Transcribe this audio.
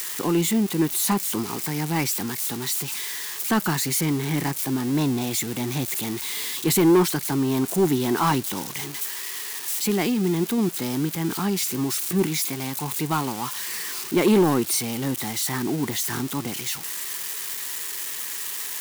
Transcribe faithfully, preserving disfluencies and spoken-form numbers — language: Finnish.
oli syntynyt sattumalta ja väistämättömästi, takasi sen herättämän menneisyyden hetken ja sen nostattamien kuvien aitouden. Sillä ihminen tuntee, miten aistimus pyristelee kohti valoa ja iloitsee löytäessään uudestaan todellisuutta.